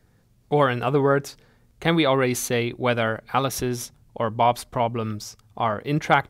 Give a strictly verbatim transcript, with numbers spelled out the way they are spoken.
Or in other words, can we already say whether Alice's or Bob's problems are intractable